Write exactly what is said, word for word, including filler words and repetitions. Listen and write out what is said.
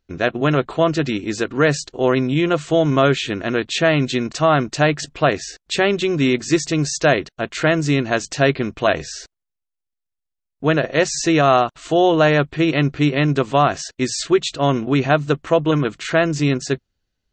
that when a quantity is at rest or in uniform motion and a change in time takes place, changing the existing state, a transient has taken place. When a S C R four-layer P N P N device is switched on, we have the problem of transients